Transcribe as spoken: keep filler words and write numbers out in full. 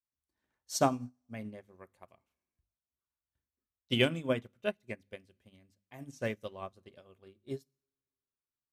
Some may never recover. The only way to protect against Ben's opinions and save the lives of the elderly is